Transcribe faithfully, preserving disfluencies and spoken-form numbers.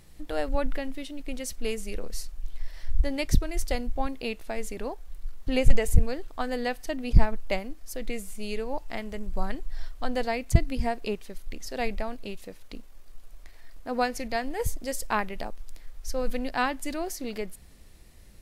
To avoid confusion, you can just place zeros. The next one is ten point eight five zero. Place a decimal. On the left side we have ten, so it is zero and then one. On the right side we have eight hundred fifty, so write down eight hundred fifty. Now once you've done this, just add it up. So when you add zeros, you will get